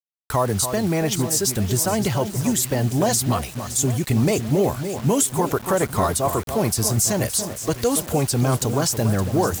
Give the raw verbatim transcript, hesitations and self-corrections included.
Card and spend management system designed to help you spend less money so you can make more. Most corporate credit cards offer points as incentives, but those points amount to less than their worth